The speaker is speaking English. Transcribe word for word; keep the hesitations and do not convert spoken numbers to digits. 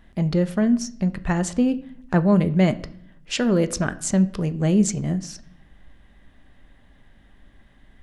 And difference in capacity? I won't admit. Surely it's not simply laziness.